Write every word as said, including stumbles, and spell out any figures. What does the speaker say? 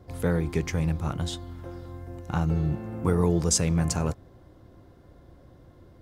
very good training partners. Um, we're all the same mentality.